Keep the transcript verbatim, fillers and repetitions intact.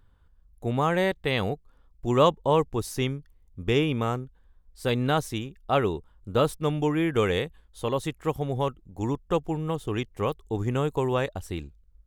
কুমাৰে তেওঁক পুৰব ঔৰ পশ্চিম, বে-ইমান, সন্ন্যাসী আৰু দস নম্বৰীৰ দৰে চলচ্চিত্ৰসমূহত গুৰুত্বপূৰ্ণ চৰিত্ৰত অভিনয় কৰোৱাই আছিল।